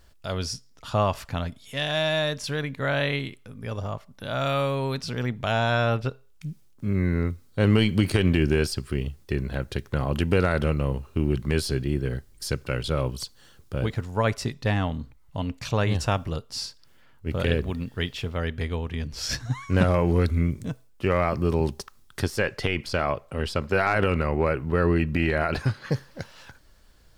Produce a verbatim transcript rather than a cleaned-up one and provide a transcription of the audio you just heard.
I was half kind of, yeah, it's really great. And the other half, no, it's really bad. Mm. And we, we couldn't do this if we didn't have technology, but I don't know who would miss it either, except ourselves. But we could write it down on clay yeah. tablets, we but could. It wouldn't reach a very big audience. No, it wouldn't. Draw out little cassette tapes out or something. I don't know what where we'd be at.